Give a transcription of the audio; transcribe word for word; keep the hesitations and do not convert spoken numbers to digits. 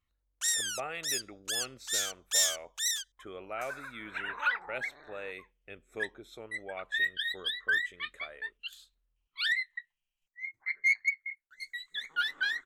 combined into one sound file to allow the user to press play and focus on watching for approaching coyotes.